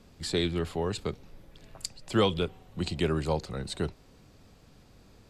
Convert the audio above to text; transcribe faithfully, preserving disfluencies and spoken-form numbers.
Saves there for us, but thrilled that we could get a result tonight. It's good.